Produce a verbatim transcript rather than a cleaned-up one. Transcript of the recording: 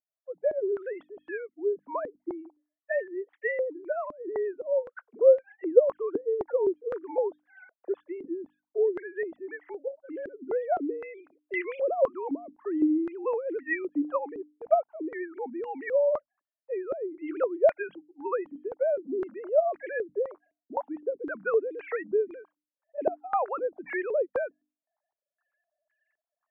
a better relationship with Mikey, as it stands now it is all, but he's also the head coach of the most prestigious organization in football, and that is great. I mean, even when I was doing my pre-little interviews, he told me if I come here, it's gonna be on me hard. He's like, even though we got this relationship as me being young and everything, once we step in that building, it's straight business, and I, I wanted to treat it like that.